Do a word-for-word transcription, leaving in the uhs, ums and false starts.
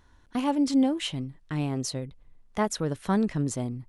"I haven't a notion," I answered. "That's where the fun comes in."